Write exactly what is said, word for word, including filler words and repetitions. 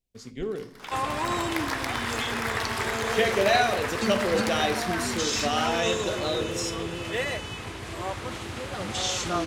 It's a guru. Check it out. It's a couple of guys who survived.